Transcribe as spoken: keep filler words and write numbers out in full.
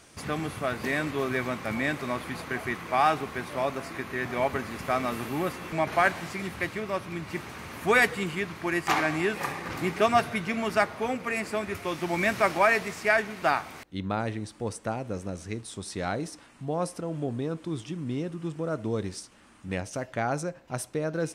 Estamos fazendo o levantamento, o nosso vice-prefeito Paz, o pessoal da Secretaria de Obras está nas ruas. Uma parte significativa do nosso município foi atingido por esse granizo, então nós pedimos a compreensão de todos. O momento agora é de se ajudar. Imagens postadas nas redes sociais mostram momentos de medo dos moradores. Nessa casa, as pedras